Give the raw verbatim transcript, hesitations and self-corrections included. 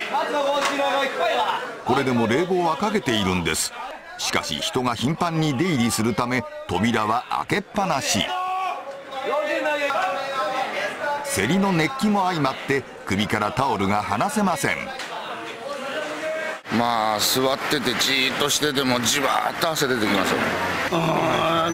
これでも冷房はかけているんです。しかし人が頻繁に出入りするため扉は開けっぱなし。競りの熱気も相まって首からタオルが離せません。まあ座っててじーっとしててもじわーっと汗出てきますよ。